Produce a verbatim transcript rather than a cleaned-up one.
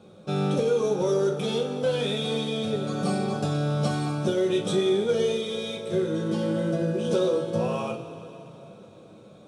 to a working man. Thirty-two acres of